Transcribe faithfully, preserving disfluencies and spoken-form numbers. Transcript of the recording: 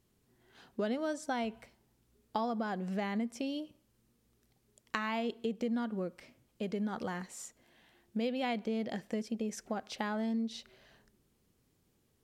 When it was like all about vanity, I it did not work. It did not last. Maybe I did a thirty day squat challenge